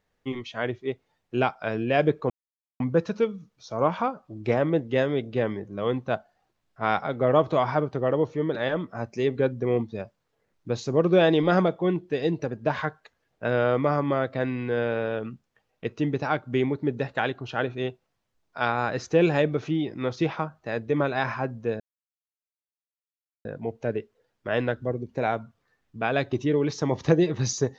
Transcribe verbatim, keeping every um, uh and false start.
مش عارف ايه. لا اللعب الكومبيتيتيف بصراحه جامد جامد جامد، لو انت ه- جربته او حابب تجربه في يوم من الايام هتلاقيه بجد ممتع. بس برضو يعني مهما كنت انت بتضحك، آه، مهما كان آه، التيم بتاعك بيموت من الضحك عليك ومش عارف ايه، ستيل هيبقى فيه نصيحة تقدمها لأي حد مبتدئ، مع انك برضو بتلعب بقالك كتير ولسه مبتدئ، بس